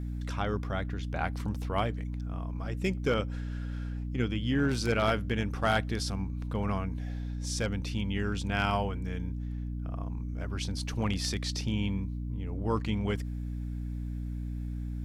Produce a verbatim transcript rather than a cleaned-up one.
chiropractors back from thriving. Um, I think the, you know, the years that I've been in practice, I'm going on seventeen years now, and then um, ever since twenty sixteen, you know, working with